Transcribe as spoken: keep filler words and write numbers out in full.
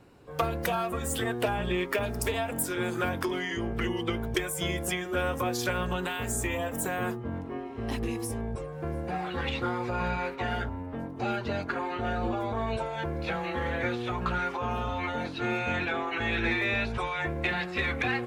Пока вы слетали, как перцы, наглый ублюдок без единого шрама на сердце. У ночного огня, под огромной луной, темный лес укрывал на зеленой листвой. Я тебя